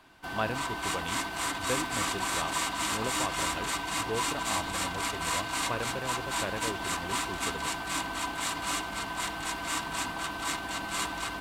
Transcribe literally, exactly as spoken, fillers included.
മരം കൊത്തുപണി, bell metal craft, മുളപാത്രങ്ങൾ, ഗോത്ര ആഭരണങ്ങൾ എന്നിവ പരമ്പരാഗത കരകൗശലങ്ങളിൽ ഉൾപ്പെടുന്നു.